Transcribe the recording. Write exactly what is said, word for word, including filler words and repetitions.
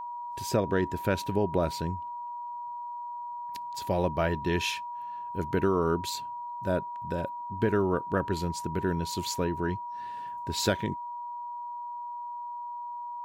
to celebrate the festival blessing. It's followed by a dish of bitter herbs. That that bitter re- represents the bitterness of slavery. The second